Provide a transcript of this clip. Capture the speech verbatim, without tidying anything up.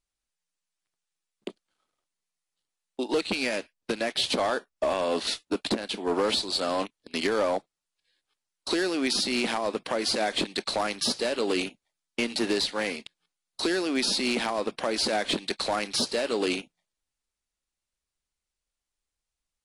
Looking at the next chart of the potential reversal zone in the euro, clearly we see how the price action declined steadily into this range. Clearly we see how the price action declined steadily